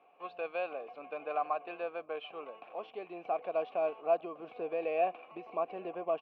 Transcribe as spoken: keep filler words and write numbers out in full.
Vele, suntem de la Matilde Weber Schule. Hoş geldiniz arkadaşlar Radyo Vürsevele'ye. Biz Matilde Weber